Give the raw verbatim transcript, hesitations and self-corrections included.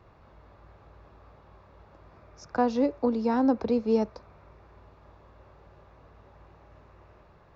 скажи ульяна привет